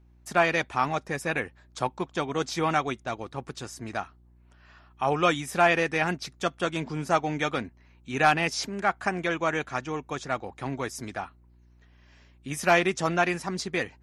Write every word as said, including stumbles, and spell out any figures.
이스라엘의 방어 태세를 적극적으로 지원하고 있다고 덧붙였습니다. 아울러 이스라엘에 대한 직접적인 군사 공격은 이란에 심각한 결과를 가져올 것이라고 경고했습니다. 이스라엘이 전날인 삼십 일